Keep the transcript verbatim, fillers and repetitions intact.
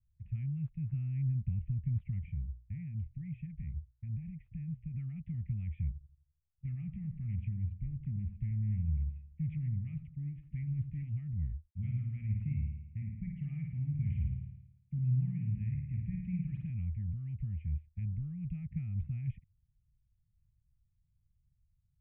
timeless design and thoughtful construction, and free shipping, and that extends to their outdoor collection. Their outdoor furniture is built to withstand the elements, featuring rust-proof stainless steel hardware, weather-ready tea, and quick-dry foam cushions. For Memorial Day, get fifteen percent off your Burrow purchase at burrow dot com slash